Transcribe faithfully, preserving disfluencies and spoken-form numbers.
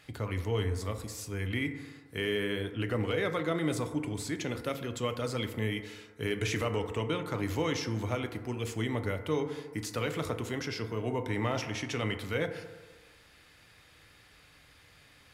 עיקר ריבוי, אזרח ישראלי לגמרי, אבל גם עם אזרחות רוסית שנחטף לרצועת עזה לפני, בשבעה באוקטובר. קריבוי, שהובהל לטיפול רפואי מגעתו, הצטרף לחטופים ששוחררו בפעימה השלישית של המתווה.